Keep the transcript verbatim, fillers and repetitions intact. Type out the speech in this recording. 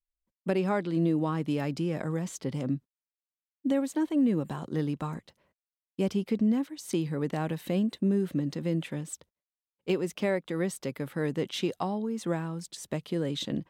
but he hardly knew why the idea arrested him. There was nothing new about Lily Bart, yet he could never see her without a faint movement of interest. It was characteristic of her that she always roused speculation,